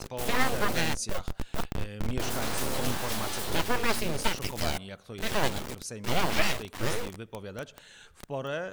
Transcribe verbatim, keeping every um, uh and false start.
po interwencjach mieszkańców o informację, którzy są zszokowani, jak to jest, najpierw w Sejmie w tej kwestii wypowiadać. W porę